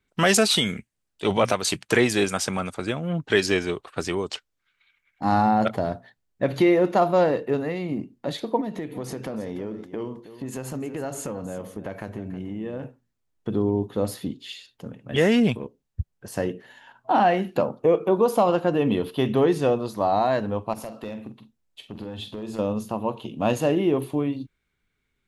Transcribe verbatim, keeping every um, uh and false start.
Mas assim, eu botava tipo três vezes na semana eu fazia um, três vezes eu fazia outro. Ah, tá. É porque eu tava, eu nem, acho que eu comentei com você também. Eu, eu fiz essa migração, né? Eu fui da academia pro CrossFit também, E mas aí? tipo, eu saí. Ah, então, eu, eu gostava da academia. Eu fiquei dois anos lá, era meu passatempo, tipo, durante dois anos tava ok. Mas aí eu fui.